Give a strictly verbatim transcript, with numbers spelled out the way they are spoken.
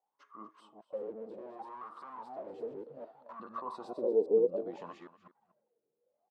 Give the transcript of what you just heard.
groups and the process of division.